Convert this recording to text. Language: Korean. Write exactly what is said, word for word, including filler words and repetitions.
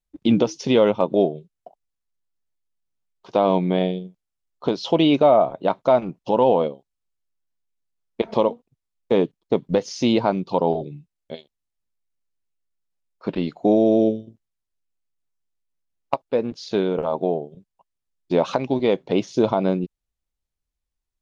인더스트리얼하고 그 다음에 그 소리가 약간 더러워요. 그 더러 그, 그 메시한 더러움. 네. 그리고 팝벤츠라고 이제 한국에 베이스 하는